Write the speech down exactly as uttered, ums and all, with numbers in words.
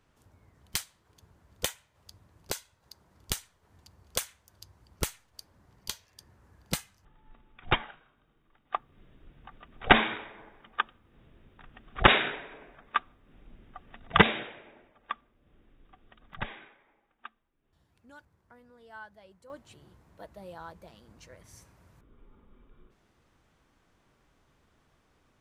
Not only are they dodgy, but they are dangerous.